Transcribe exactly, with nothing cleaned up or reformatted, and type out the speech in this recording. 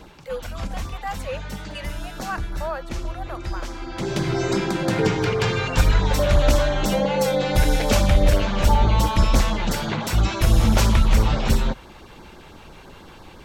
ᱴᱷᱟᱹᱣᱠᱟᱹ ᱩᱛᱟᱹᱨ ᱠᱮᱫᱟ ᱡᱮ ᱠᱤᱨᱤᱧᱤᱭᱟᱹ ᱠᱚᱣᱟᱜ ᱠᱷᱚᱡ ᱯᱩᱨᱩᱱᱚᱜ ᱢᱟ᱾